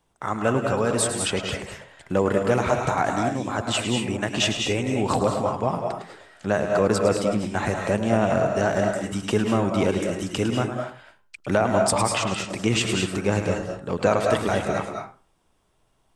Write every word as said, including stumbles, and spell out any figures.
عامله له كوارث ومشاكل. لو الرجاله حتى عاقلين ومحدش فيهم بيناكش التاني واخوات مع بعض، لا الكوارث بقى بتيجي من الناحيه التانيه. ده قالت لدي كلمه ودي قالت لدي كلمه. لا ما انصحكش، ما تتجهش في الاتجاه ده لو تعرف تخلع اخلع.